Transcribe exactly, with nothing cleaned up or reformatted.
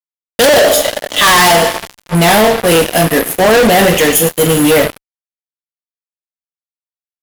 Phillips had now played under four managers within a year.